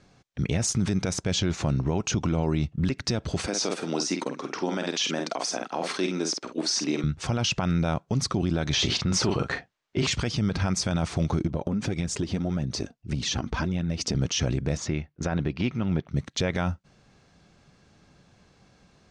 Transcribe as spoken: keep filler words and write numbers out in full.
Im ersten Winter-Special von Road to Glory blickt der Professor für Musik- und Kulturmanagement auf sein aufregendes Berufsleben voller spannender und skurriler Geschichten zurück. Ich spreche mit Hans-Werner Funke über unvergessliche Momente, wie Champagnernächte mit Shirley Bassey, seine Begegnung mit Mick Jagger